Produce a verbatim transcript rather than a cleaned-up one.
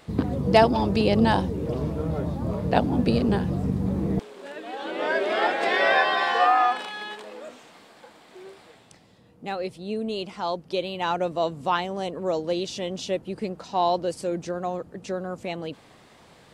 That won't be enough. That won't be enough. Now, if you need help getting out of a violent relationship, you can call the Sojourner Family